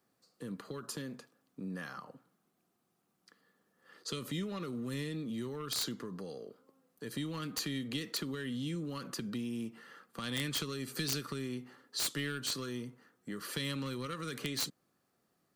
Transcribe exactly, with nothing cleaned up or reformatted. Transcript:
important now. So if you want to win your Super Bowl, if you want to get to where you want to be financially, physically, spiritually, your family, whatever the case,